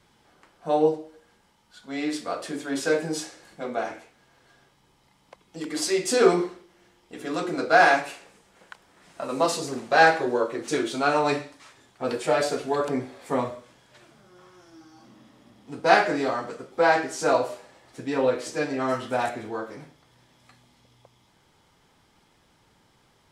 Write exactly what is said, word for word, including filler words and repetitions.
hold, squeeze about two, three seconds, come back. You can see too, if you look in the back, how the muscles in the back are working too. So not only are the triceps working from the back of the arm, but the back itself, to be able to extend the arms back, is working.